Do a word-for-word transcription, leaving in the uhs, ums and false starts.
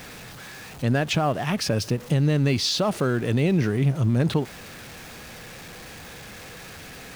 And that child accessed it, and then they suffered an injury, a mental